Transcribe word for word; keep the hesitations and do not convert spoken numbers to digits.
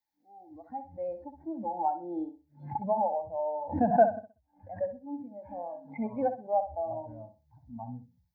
막 할 때 소품 너무 많이 집어먹어서 약간 소품팀에서 돼지가 들어왔던 많이